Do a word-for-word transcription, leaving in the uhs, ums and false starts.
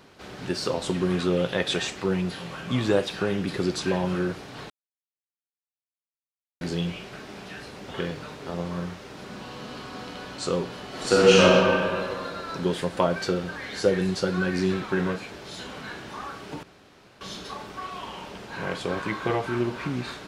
This also brings an extra spring. Use that spring because it's longer. Okay. Um, so set it up. It goes from five to seven inside the magazine, pretty much. All right. So after you cut off your little piece.